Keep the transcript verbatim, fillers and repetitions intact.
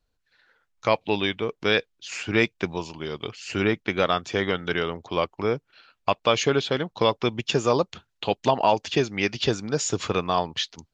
Kabloluydu ve sürekli bozuluyordu. Sürekli garantiye gönderiyordum kulaklığı. Hatta şöyle söyleyeyim, kulaklığı bir kez alıp toplam altı kez mi yedi kez mi de sıfırını almıştım.